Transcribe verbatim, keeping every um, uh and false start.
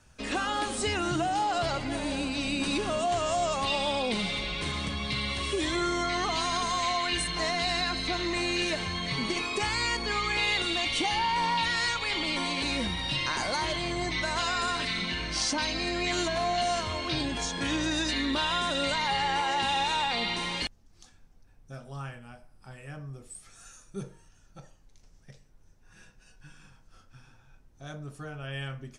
'Cause you love me, oh, you're always there for me, the tender and the carry me. I light in the dark, shining in love into my life. That line, I, I am the I am the friend I am because